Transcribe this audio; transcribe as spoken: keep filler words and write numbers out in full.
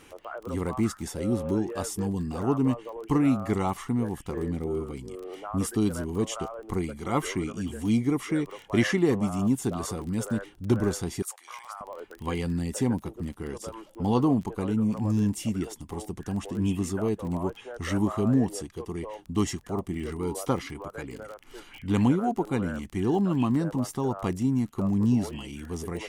Европейский Союз был основан народами, проигравшими во Второй мировой войне. Не стоит забывать, что проигравшие и выигравшие решили объединиться для совместной добрососедской жизни. Военная тема, как мне кажется, молодому поколению неинтересна, просто потому что не вызывает у него живых эмоций, которые до сих пор переживают старшие поколения. Для моего поколения переломным моментом стало падение коммунизма и возвращение